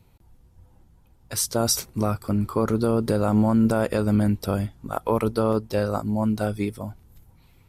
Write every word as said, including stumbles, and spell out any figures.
Estas la konkordo de la mondaj elementoj, la ordo de la monda vivo.